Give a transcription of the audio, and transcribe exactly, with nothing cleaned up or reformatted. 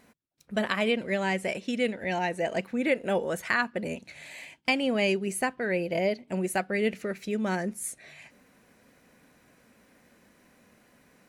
but I didn't realize it. He didn't realize it. Like, we didn't know what was happening. Anyway, we separated, and we separated for a few months.